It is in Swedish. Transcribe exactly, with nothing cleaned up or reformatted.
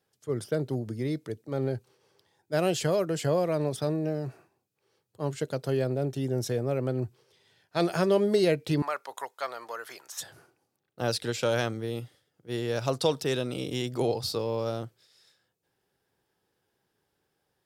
fullständigt obegripligt. Men eh, när han kör, då kör han och sen eh, han försöker ta igen den tiden senare. Men han, han har mer timmar på klockan än vad det finns. När jag skulle köra hem vid, vid halv tolv tiden igår så... Eh,